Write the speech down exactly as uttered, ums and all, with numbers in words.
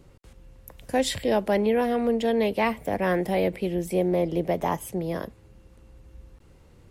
کاش خیابانی رو همونجا نگه دارن تا یه پیروزی ملی به دست میاد.